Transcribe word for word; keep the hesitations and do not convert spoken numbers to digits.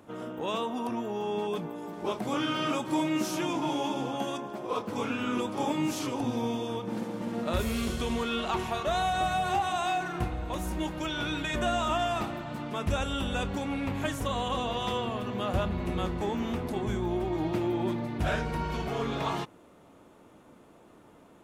وورود وكلكم شهود وكلكم شهود. أنتم الأحرار حصن كل دار، مذلكم حصار مهمكم قيود. أنتم الأحرار